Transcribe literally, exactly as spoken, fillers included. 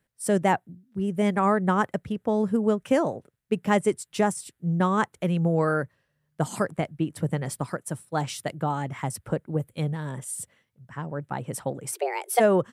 so that we then are not a people who will kill, because it's just not anymore the heart that beats within us, the hearts of flesh that God has put within us, empowered by his Holy Spirit. So